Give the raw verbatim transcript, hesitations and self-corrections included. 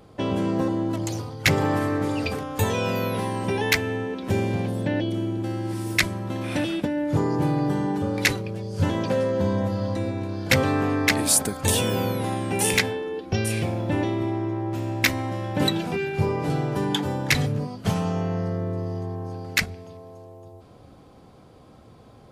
It's the cute.